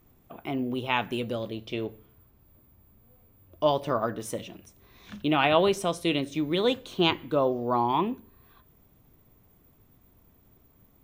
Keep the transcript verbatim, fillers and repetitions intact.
and we have the ability to alter our decisions. You know, I always tell students, you really can't go wrong